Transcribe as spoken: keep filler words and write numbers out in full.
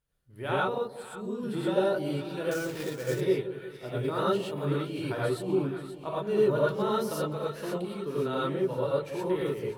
व्यापक स्कूल जिला एकीकरण से पहले अधिकांश अमेरिकी हाई स्कूल अपने वर्तमान समकक्षों की तुलना में बहुत छोटे थे।